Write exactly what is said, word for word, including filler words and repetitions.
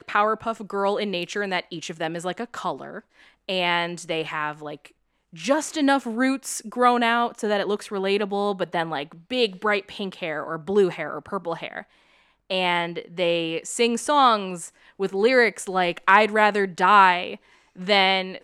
Powerpuff Girl in nature, in that each of them is like a color, and they have like just enough roots grown out so that it looks relatable, but then like big bright pink hair or blue hair or purple hair. And they sing songs with lyrics like, I'd rather die than